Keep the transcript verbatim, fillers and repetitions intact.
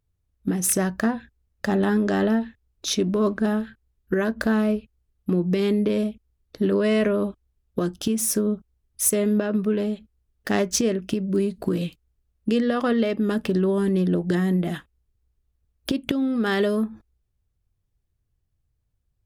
Masaka, kalangala, ciboga, rakai, mubende, lwero, wakiso, sembambule kacel ki buikwe giloko leb ma kilwongo ni Luganda. Ki tung malo